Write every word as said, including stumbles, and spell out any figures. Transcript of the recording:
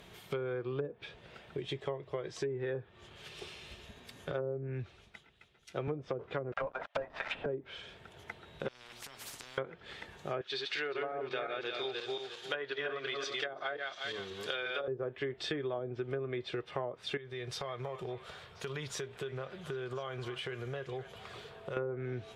the lip, which you can't quite see here. Um, and once I'd kind of got this basic shape, uh, I just drew a line down the middle, made a millimetre gap. Uh, I drew two lines a millimetre apart through the entire model, deleted the the lines which are in the middle, um,